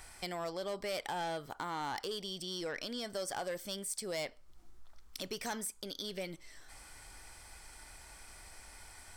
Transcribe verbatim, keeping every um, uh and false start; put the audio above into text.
or a little bit of uh, A D D or any of those other things to it, it becomes an even